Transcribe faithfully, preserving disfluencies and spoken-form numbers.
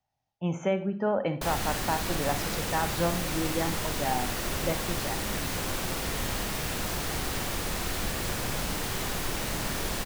In seguito entrò a far parte della società John William O'Gara, detto Jack.